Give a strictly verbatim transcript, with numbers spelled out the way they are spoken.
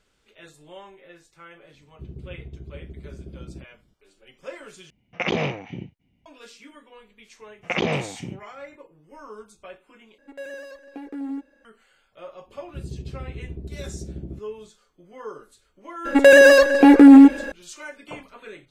as long as time as you want to play it to play it, because it does have as many players as you English, you are going to be trying to describe words by putting uh, opponents to try and guess those words. Words to describe the game. I'm going to